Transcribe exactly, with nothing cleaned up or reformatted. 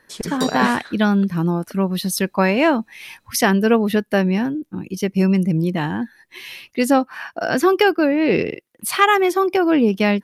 차다 이런 단어 들어보셨을 거예요. 혹시 안 들어보셨다면 어 이제 배우면 됩니다. 그래서 어 성격을 사람의 성격을 얘기할